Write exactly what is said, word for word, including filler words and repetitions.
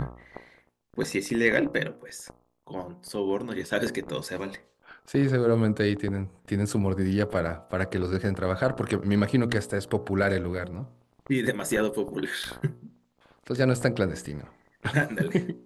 Pues sí es ilegal, pero pues con soborno ya sabes que todo se vale. Sí, seguramente ahí tienen, tienen su mordidilla para, para que los dejen trabajar, porque me imagino que hasta es popular el lugar, ¿no? Y demasiado popular. Entonces ya no es tan clandestino. Ándale.